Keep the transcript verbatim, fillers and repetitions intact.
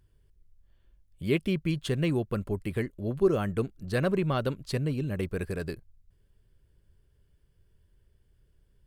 ATP Chennai open போட்டிகள் ஒவ்வொரு ஆண்டும் ஜனவரி மாதம் சென்னையில் நடைபெறுகிறது.